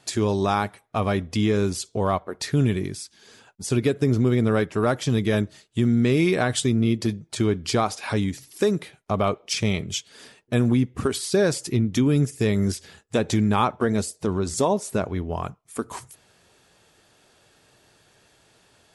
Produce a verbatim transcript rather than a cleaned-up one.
to a lack of ideas or opportunities. So to get things moving in the right direction again, you may actually need to, to adjust how you think about change. And we persist in doing things that do not bring us the results that we want for